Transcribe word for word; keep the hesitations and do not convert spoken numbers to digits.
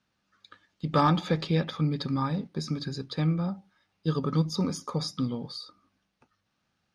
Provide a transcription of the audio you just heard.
Die Bahn verkehrt von Mitte Mai bis Mitte September, ihre Benutzung ist kostenlos.